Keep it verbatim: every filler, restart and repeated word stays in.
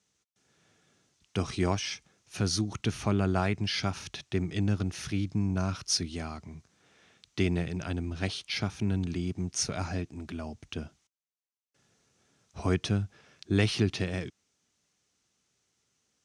Doch Josh versuchte voller Leidenschaft dem inneren Frieden nachzujagen, den er in einem rechtschaffenen Leben zu erhalten glaubte. Heute lächelte er